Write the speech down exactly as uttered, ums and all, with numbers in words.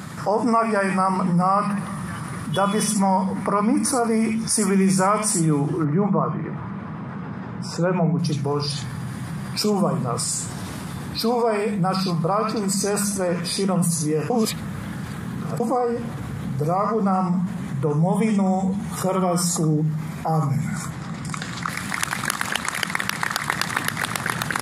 obnavljaju nam nadu da bismo promicali civilizaciju ljubavi. Svemogući Bože, čuvaj nas, čuvaj našu braću i sestre širom svijeta, čuvaj dragu nam domovinu Hrvatsku. Amen.